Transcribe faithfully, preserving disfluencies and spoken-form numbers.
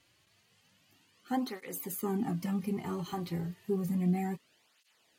Hunter is the son of Duncan L. Hunter, who was an American.